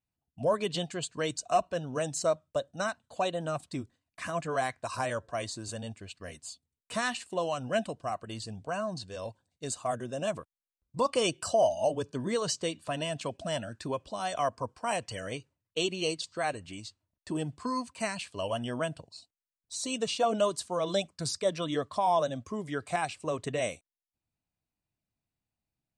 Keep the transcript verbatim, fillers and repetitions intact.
Mortgage interest rates up and rents up, but not quite enough to counteract the higher prices and interest rates. Cash flow on rental properties in Brownsville is harder than ever. Book a call with the Real Estate Financial Planner to apply our proprietary eighty-eight strategies to improve cash flow on your rentals. See the show notes for a link to schedule your call and improve your cash flow today.